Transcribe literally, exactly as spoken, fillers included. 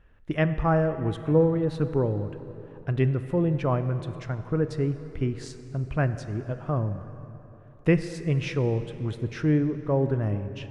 The empire was glorious abroad, and in the full enjoyment of tranquillity, peace, and plenty at home. This, in short, was the true golden age,